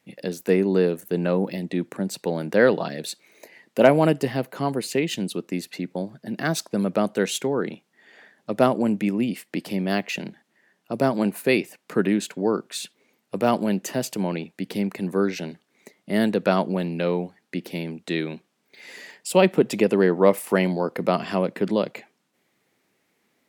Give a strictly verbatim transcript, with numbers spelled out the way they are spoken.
as they live the know and do principle in their lives, that I wanted to have conversations with these people and ask them about their story, about when belief became action, about when faith produced works, about when testimony became conversion, and about when know became do. So I put together a rough framework about how it could look.